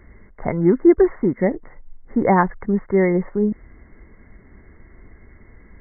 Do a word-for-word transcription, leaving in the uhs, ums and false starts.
"Can you keep a secret?" he asked mysteriously.